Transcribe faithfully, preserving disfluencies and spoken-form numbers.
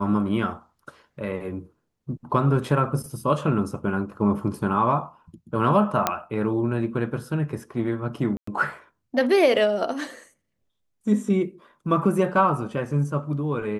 mamma mia. Eh, Quando c'era questo social non sapevo neanche come funzionava e una volta ero una di quelle persone che scriveva a chiunque. Davvero? Sì, sì, ma così a caso, cioè senza pudore.